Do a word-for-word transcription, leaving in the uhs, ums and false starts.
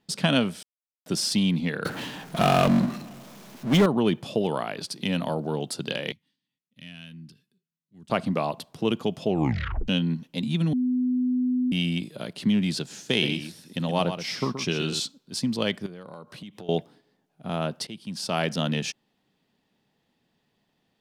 It's kind of the scene here. Um, we are really polarized in our world today. And we're talking about political polarization and even the uh, communities of faith in a lot of churches. It seems like there are people uh, taking sides on issues.